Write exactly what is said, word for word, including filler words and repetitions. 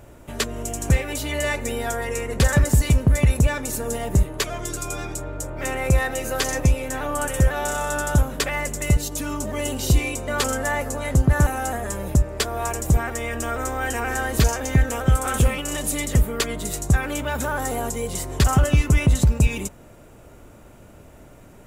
Maybe she like me already. The diamond sitting pretty got me so heavy. Man, they got me so heavy and I want it all. Bad bitch to bring, she don't like when I go out and find me another one. I always find me another one. I'm trading attention for riches. I need my five digits. All of you bitches can get it.